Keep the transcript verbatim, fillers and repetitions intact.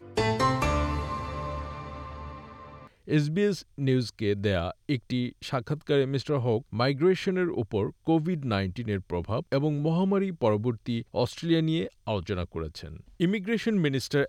SBS নিউজকে দেয়া একটি সাক্ষাৎকারে মিস্টার হক মাইগ্রেশনের উপর কোভিড নাইন্টিন এর প্রভাব এবং মহামারী পরবর্তী অস্ট্রেলিয়া নিয়ে আলোচনা করেছেন। Immigration minister